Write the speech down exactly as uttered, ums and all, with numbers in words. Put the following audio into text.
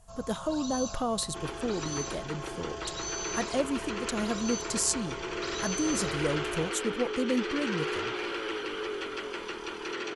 But the whole now passes before me again in thought, and everything that I have lived to see, and these are the old thoughts with what they may bring with them.